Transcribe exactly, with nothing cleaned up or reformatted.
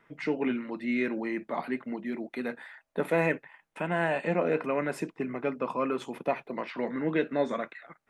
شغل المدير ويبقى عليك مدير وكده، انت فاهم. فانا ايه رأيك لو انا سبت المجال ده خالص وفتحت مشروع من وجهة نظرك يعني؟